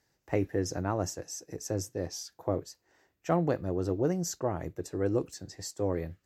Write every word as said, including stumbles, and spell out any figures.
paper's analysis. It says this, quote, John Whitmer was a willing scribe but a reluctant historian.